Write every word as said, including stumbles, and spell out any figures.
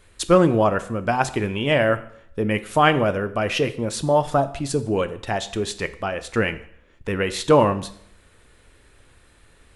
Spilling water from a basket in the air, they make fine weather by shaking a small flat piece of wood attached to a stick by a string. They raise storms